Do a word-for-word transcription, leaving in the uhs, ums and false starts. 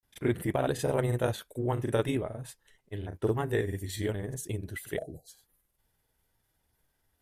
Principales herramientas cuantitativas en la toma de decisiones industriales.